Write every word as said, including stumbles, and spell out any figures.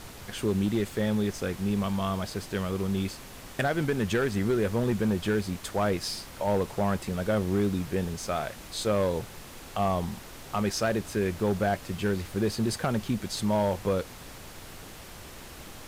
actual immediate family. It's like me, my mom, my sister, my little niece. And I haven't been to Jersey, really. I've only been to Jersey twice, all of quarantine. Like, I've really been inside. So, um, I'm excited to go back to Jersey for this and just kind of keep it small. But